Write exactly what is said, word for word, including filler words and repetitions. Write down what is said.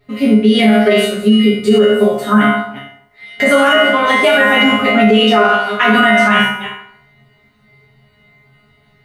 You can be in a place where you can do it full time. Because a lot of people are like, yeah, but if I don't quit my day job, I don't have time.